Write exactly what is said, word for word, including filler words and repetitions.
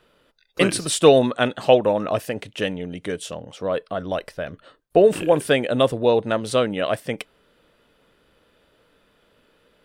Please. Into the Storm and Hold On, I think, are genuinely good songs, right? I like them. Born for yeah. One Thing, Another World, and Amazonia, I think